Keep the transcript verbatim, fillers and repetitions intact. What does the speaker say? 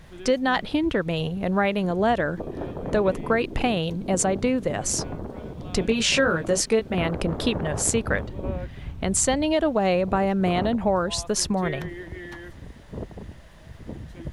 did not hinder me in writing a letter, though with great pain, as I do this. To be sure, this good man can keep no secret, and sending it away by a man and horse this morning.